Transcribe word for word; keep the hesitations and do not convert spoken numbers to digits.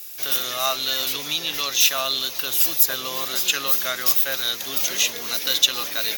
al luminilor și al căsuțelor celor care oferă dulciuri și bunătăți celor care